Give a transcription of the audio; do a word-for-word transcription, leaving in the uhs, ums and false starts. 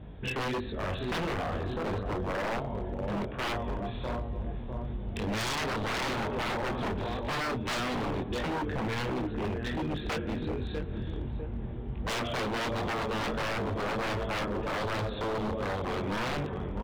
Trees are symbolized as the law and the prophets. And now the law and the prophets are distilled down into two commandments in two sentences. Thou shalt love the Lord thy God with all thy heart, with all thy soul, with all thy mind.